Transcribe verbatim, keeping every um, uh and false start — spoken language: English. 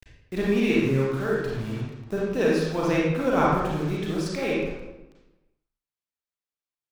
It immediately occurred to me that this was a good opportunity to escape.